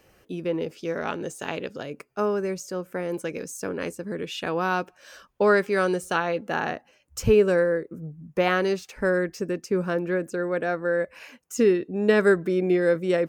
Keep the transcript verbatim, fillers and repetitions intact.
even if you're on the side of like, oh, they're still friends, like it was so nice of her to show up, or if you're on the side that Taylor banished her to the two hundreds or whatever to never be near a V I